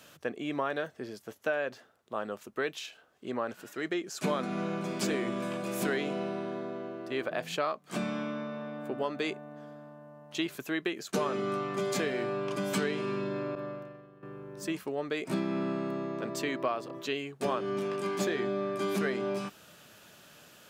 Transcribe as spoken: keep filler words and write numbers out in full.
Then E minor, this is the third line of the bridge. E minor for three beats, one, two, three. D over F sharp for one beat. G for three beats, one, two, three. C for one beat. Then two bars of G, one, two, three.